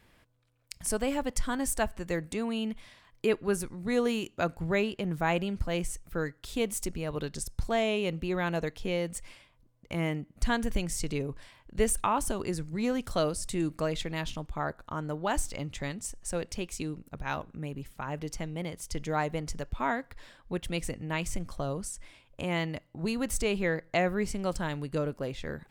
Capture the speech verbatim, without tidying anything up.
So they have a ton of stuff that they're doing. It was really a great inviting place for kids to be able to just play and be around other kids, and tons of things to do. This also is really close to Glacier National Park on the west entrance, so it takes you about maybe five to ten minutes to drive into the park, which makes it nice and close. And we would stay here every single time we go to Glacier.